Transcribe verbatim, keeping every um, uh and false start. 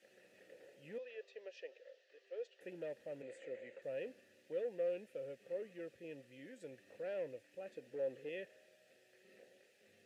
Yulia Tymoshenko, the first female Prime Minister of Ukraine, well known for her pro-European views and crown of plaited blonde hair,